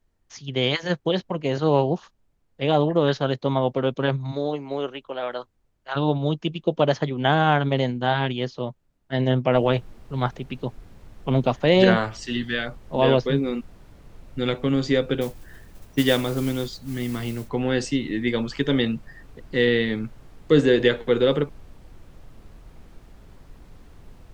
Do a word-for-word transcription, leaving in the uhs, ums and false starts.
Si de ese después, porque eso, uff, pega duro eso al estómago, pero, pero es muy, muy rico, la verdad. Es algo muy típico para desayunar, merendar y eso, en, en Paraguay, lo más típico. Con un café Ya, sí, vea, o algo vea, pues así. no, no la conocía, pero sí, ya más o menos me imagino cómo es. Y digamos que también, eh, pues de, de acuerdo a la